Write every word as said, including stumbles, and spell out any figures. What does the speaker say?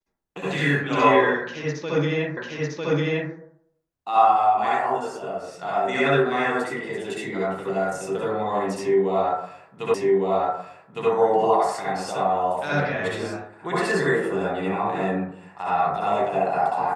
Do your do your kids play the game, or kids play the game? Uh, my eldest does. Uh, the other my other two kids are too young for that, so they're more into uh, the to uh, the Roblox kind of style, okay, which is which is great for them, you know. And uh, I like that that